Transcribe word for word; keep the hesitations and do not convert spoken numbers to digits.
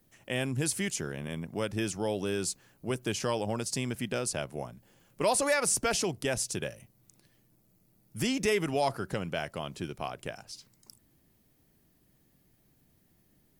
and his future and, and what his role is with the Charlotte Hornets team if he does have one. But also we have a special guest today. The David Walker coming back onto the podcast.